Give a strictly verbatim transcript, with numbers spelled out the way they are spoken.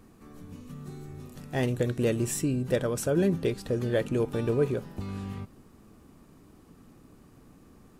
And you can clearly see that our Sublime text has been rightly opened over here.